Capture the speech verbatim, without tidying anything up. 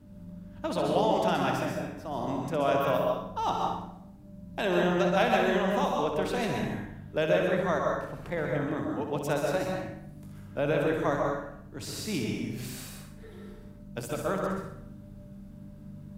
That was a long time I sang that song until I thought, ah, I never even, I never even thought what they're saying here. Let every heart prepare him room. What's that saying? Let every heart receive as the earth